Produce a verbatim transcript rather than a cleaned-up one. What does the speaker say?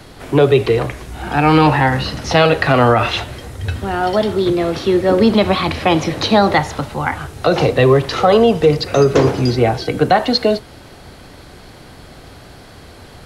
No big deal. I don't know, Harris. It sounded kind of rough. Well, what do we know, Hugo? We've never had friends who've killed us before. Okay, they were a tiny bit over-enthusiastic, but that just goes...